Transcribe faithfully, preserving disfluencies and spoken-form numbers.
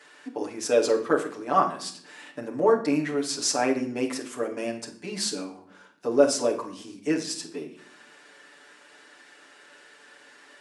People, he says, are perfectly honest, and the more dangerous society makes it for a man to be so, the less likely he is to be.